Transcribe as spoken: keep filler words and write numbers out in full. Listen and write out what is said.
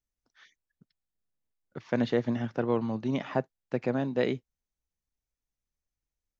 فانا شايف ان احنا نختار بابا المالديني حتى كمان ده ايه.